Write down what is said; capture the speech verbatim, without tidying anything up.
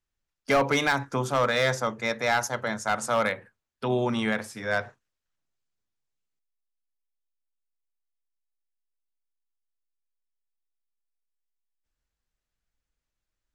¿Qué opinas tú sobre eso? ¿Qué te hace pensar sobre tu universidad?